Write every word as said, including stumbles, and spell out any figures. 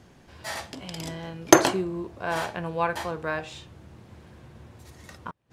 and two uh, and a watercolor brush.